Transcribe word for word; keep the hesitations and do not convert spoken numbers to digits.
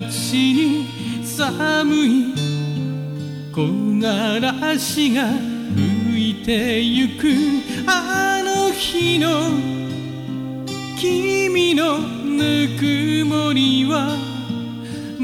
地に寒い木枯らしが吹いてゆくあの日の君のぬくもりは